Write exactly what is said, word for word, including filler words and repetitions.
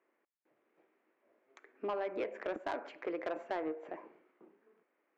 Молодец, красавчик или красавица?